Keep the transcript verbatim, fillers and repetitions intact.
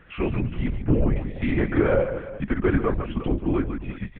Шазуки, бой, Сега и так далее. Там что-то около десяти